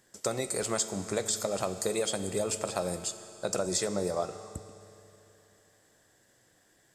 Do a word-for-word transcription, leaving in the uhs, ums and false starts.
El tònic és més complex que les alqueries senyorials precedents, de tradició medieval.